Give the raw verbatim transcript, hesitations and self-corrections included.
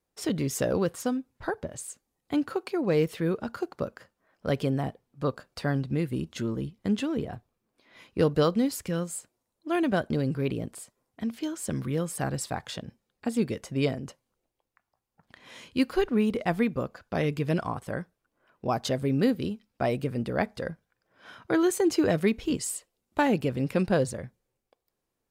So do so with some purpose and cook your way through a cookbook, like in that book-turned-movie, Julie and Julia. You'll build new skills, learn about new ingredients, and feel some real satisfaction as you get to the end. You could read every book by a given author, watch every movie by a given director, or listen to every piece by a given composer.